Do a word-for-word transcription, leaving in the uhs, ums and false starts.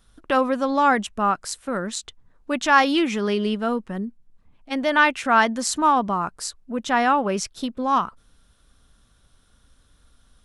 looked over the large box first, which I usually leave open, and then I tried the small box, which I always keep locked.